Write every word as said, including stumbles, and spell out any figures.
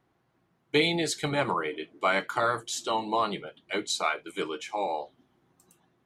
Bain is commemorated by a carved stone monument outside the village hall.